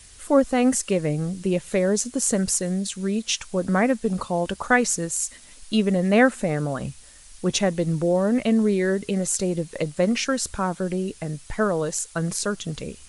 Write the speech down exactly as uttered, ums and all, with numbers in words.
For Thanksgiving, the affairs of the Simpsons reached what might have been called a crisis, even in their family, which had been born and reared in a state of adventurous poverty and perilous uncertainty.